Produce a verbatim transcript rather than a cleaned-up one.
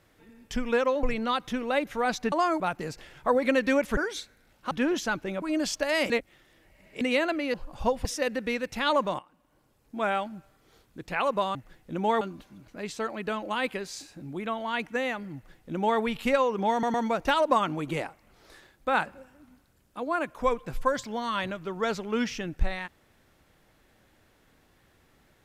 too little, really not too late for us to learn about this. Are we going to do it for years? Do something? Are we going to stay? And the enemy is hopefully said to be the Taliban. Well, the Taliban, and the more they certainly don't like us, and we don't like them, and the more we kill, the more and more, more Taliban we get. But I want to quote the first line of the resolution passed